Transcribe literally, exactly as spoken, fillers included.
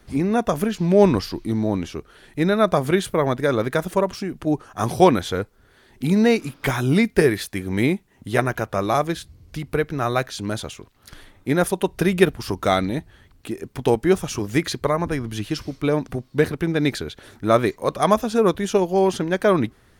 είναι να τα βρεις μόνος σου ή μόνη σου. Είναι να τα βρεις πραγματικά. Δηλαδή, κάθε φορά που, σου, που αγχώνεσαι, είναι η καλύτερη στιγμή για να καταλάβεις τι πρέπει να αλλάξεις μέσα σου. Είναι αυτό το trigger που σου κάνει, και, που το οποίο θα σου δείξει πράγματα για την ψυχή σου που, πλέον, που μέχρι πριν δεν ήξερες. Δηλαδή, ό, άμα θα σε ρωτήσω εγώ σε μια κανονική